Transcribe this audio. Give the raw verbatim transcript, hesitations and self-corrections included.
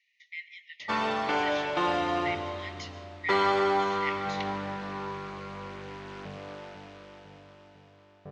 and in the terminal position, they want red out.